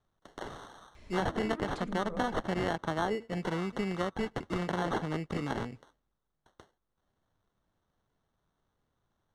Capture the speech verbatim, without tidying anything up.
L'estela que s'aporta estaria a cavall entre l'últim gòtic i un renaixement primari.